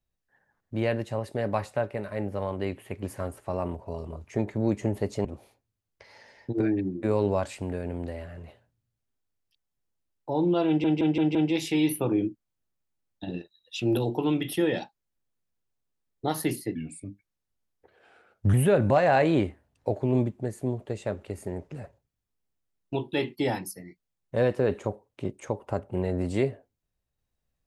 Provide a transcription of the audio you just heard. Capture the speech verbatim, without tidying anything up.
Bir yerde çalışmaya başlarken aynı zamanda yüksek lisansı falan mı kovalamalı? Çünkü bu üçünü seçin. Böyle bir Hmm. yol var şimdi önümde yani. Ondan önce önce önce önce, önce şeyi sorayım. Ee, Şimdi okulun bitiyor ya. Nasıl hissediyorsun? Güzel, bayağı iyi. Okulun bitmesi muhteşem kesinlikle. Mutlu etti yani seni. Evet evet, çok çok tatmin edici.